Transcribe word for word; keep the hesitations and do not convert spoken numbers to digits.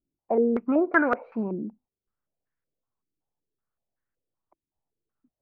الاتنين كانوا وحشين.